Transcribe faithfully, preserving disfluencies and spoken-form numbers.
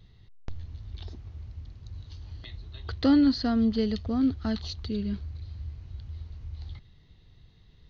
кто на самом деле клон а четыре